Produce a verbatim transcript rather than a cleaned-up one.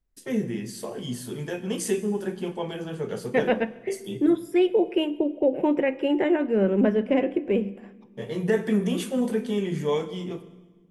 perder, só isso. Ainda nem sei contra quem o Palmeiras vai jogar, só quero que perca. Não sei com quem, com- com- contra quem tá jogando, mas eu quero que perca. É, independente contra quem ele jogue, eu